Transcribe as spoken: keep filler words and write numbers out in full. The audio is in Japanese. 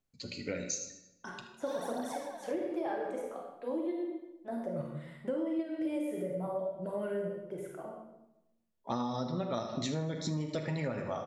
時ぐらいですね。あ、そうかそうか。そ、それってあれですか、どういう、なんだろう、どういうペースで回、回るんですか？ああ、でもなんか自分が気に入った国があれば、